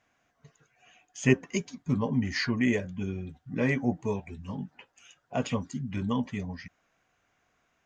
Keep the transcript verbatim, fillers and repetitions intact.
Cet équipement met Cholet à de l'aéroport de Nantes, Atlantique de Nantes et Angers.